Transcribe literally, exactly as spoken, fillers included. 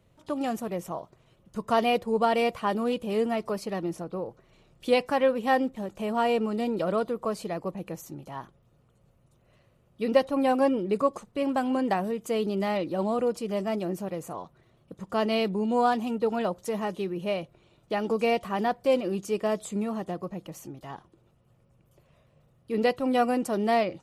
합동연설에서 북한의 도발에 단호히 대응할 것이라면서도 비핵화를 위한 대화의 문은 열어둘 것이라고 밝혔습니다. 윤 대통령은 미국 국빈 방문 나흘째인 이날 영어로 진행한 연설에서 북한의 무모한 행동을 억제하기 위해 양국의 단합된 의지가 중요하다고 밝혔습니다. 윤 대통령은 전날